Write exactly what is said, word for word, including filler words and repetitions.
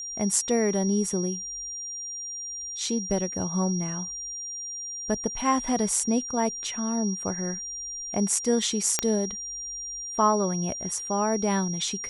and stirred uneasily. She'd better go home now. But the path had a snake-like charm for her, and still she stood, following it as far down as she could